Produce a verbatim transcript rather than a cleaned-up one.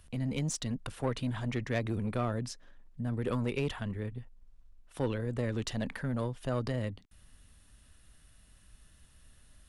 In an instant the fourteen hundred dragoon guards numbered only eight hundred. Fuller, their lieutenant colonel, fell dead.